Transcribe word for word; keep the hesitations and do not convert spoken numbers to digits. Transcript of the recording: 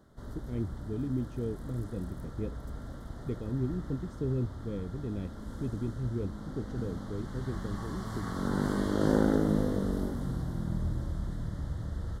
giúp Anh với Liên minh châu đang dần được cải thiện. Để có những phân tích sâu hơn về vấn đề này, biên tập viên Thanh Huyền tiếp tục trao đổi với phóng viên Quang Dũng.